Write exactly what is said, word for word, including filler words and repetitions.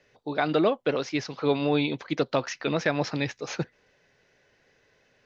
jugándolo, pero sí es un juego muy, un poquito tóxico, ¿no? Seamos honestos.